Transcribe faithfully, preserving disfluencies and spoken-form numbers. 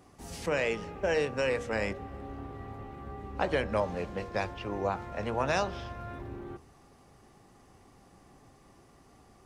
Afraid, very, very afraid. I don't normally admit that to uh, anyone else.